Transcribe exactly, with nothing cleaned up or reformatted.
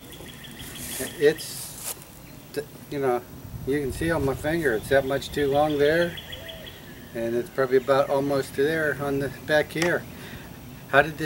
It's, you know, you can see on my finger it's that much too long there, and it's probably about almost to there on the back here. How did this